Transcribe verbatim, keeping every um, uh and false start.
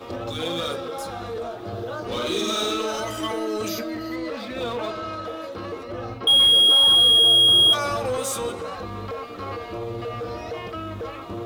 عطلت وإذا الوحوش حشرت أرسل